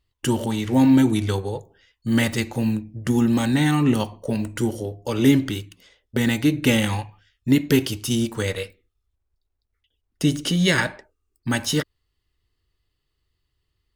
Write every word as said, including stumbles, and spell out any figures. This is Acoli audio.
tuko i rom me wi lobo mede kom dul maneno lok kom tuko Olympic bene gigengo ni pe kiti kwede. Tic ki yat macik